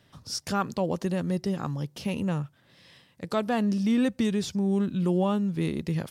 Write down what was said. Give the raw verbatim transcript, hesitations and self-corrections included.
skræmt over det der med det amerikanere. Jeg kan godt være en lille bitte smule loren ved det her